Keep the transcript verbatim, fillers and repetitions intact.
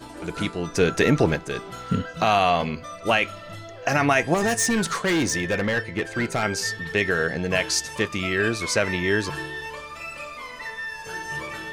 for the people to, to implement it. Hmm. Um, like, and I'm like, well, that seems crazy that America could get three times bigger in the next fifty years or seventy years.